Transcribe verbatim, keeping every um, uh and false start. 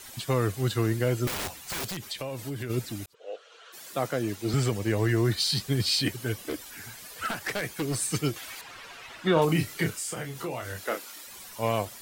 高尔夫球应该是最近高尔夫球的主轴，大概也不是什么聊游戏那些的，大概都是妙丽跟三怪啊，干好不好？